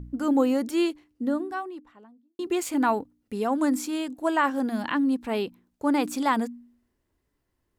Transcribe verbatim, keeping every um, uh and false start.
गोमोयो दि नों गावनि फालांगिनि बेसेनाव बेयाव मोनसे गला होनो आंनिफ्राय गनायथि लानो।